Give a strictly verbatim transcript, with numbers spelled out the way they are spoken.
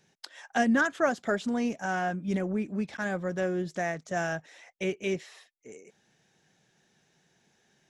Uh, not for us personally. Um, you know, we, we kind of are those that, uh, if,